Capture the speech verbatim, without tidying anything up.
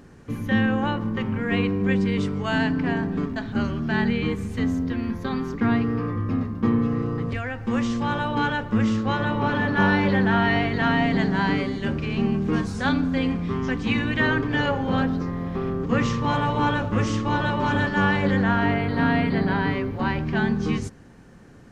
So of the great British worker, the whole valley system's on strike. And you're a bush walla walla, bush walla walla, lie la lie, lie la lie, looking for something, but you don't know what. Bush walla walla, bush walla walla, lie la lie, lie la lie, why can't you